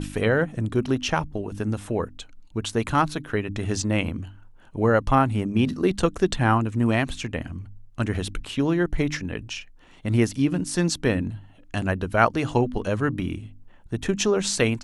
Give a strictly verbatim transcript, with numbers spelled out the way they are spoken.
fair and goodly chapel within the fort, which they consecrated to his name, whereupon he immediately took the town of New Amsterdam under his peculiar patronage, and he has even since been, and I devoutly hope will ever be, the tutelar saint